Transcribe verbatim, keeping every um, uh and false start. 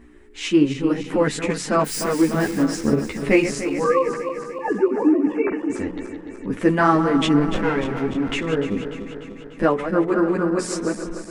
She who had forced herself so relentlessly to face the world with the knowledge and the courage of maturity, felt her will slip